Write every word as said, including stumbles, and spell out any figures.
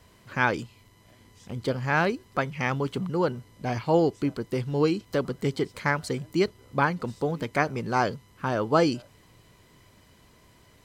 ហើយអញ្ចឹងហើយបញ្ហាមួយចំនួនដែលហូរពីប្រទេសមួយទៅប្រទេសជិតខាងផ្សេងទៀតបានកំពុងតែកើតមានឡើងហើយអ្វី